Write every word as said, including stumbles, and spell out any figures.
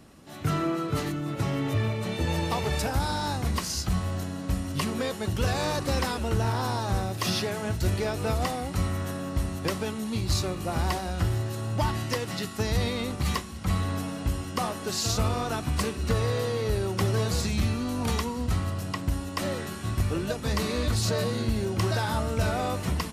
Times you make me glad that I'm alive, sharing together, helping me survive. What did you think about the sun of today? Well, it's you. Let me hear you say, without love